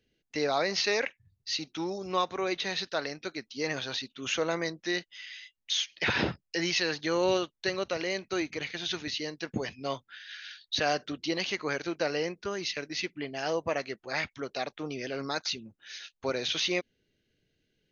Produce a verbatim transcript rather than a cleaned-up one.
te va a vencer si tú no aprovechas ese talento que tienes. O sea, si tú solamente dices, yo tengo talento y crees que eso es suficiente, pues no. O sea, tú tienes que coger tu talento y ser disciplinado para que puedas explotar tu nivel al máximo. Por eso siempre